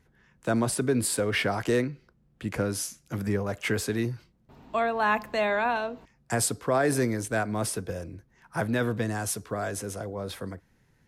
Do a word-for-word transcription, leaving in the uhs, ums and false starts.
That must have been so shocking because of the electricity. Or lack thereof. As surprising as that must have been, I've never been as surprised as I was from a